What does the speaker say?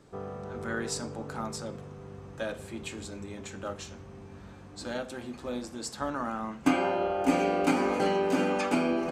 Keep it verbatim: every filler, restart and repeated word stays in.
a very simple concept that features in the introduction. So after he plays this turnaround,